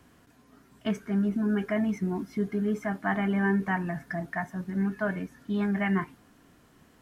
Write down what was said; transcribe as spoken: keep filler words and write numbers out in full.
Este mismo mecanismo se utiliza para levantar las carcasas de motores y engranajes.